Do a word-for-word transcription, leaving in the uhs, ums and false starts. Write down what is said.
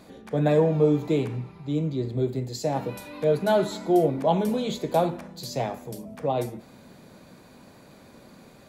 when they all moved in, the Indians moved into Southall, there was no scorn. I mean, we used to go to Southall and play with